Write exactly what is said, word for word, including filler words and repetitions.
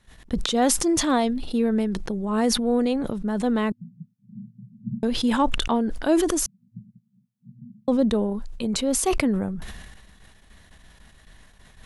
But just in time, he remembered the wise warning of Mother Magpie. So he hopped on over the silver door into a second room.